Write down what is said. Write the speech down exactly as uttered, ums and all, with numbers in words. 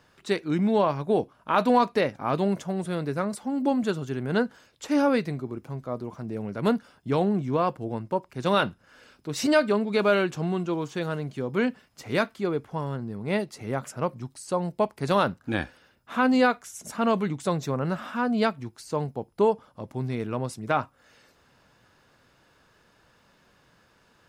의무화하고 아동학대, 아동청소년 대상 성범죄 저지르면은 최하위 등급으로 평가하도록 한 내용을 담은 영유아보건법 개정안, 또 신약 연구개발을 전문적으로 수행하는 기업을 제약기업에 포함하는 내용의 제약산업 육성법 개정안, 네. 한의학 산업을 육성 지원하는 한의학 육성법도 본회의를 넘었습니다.